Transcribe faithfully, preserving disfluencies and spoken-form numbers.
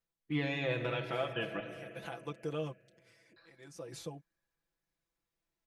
Yeah, yeah, and then I found it, bro. And I looked it up, and it's like so